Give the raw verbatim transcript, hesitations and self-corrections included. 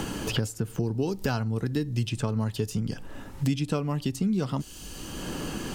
پادکست فوربو در مورد دیجیتال مارکتینگ. دیجیتال مارکتینگ یا هم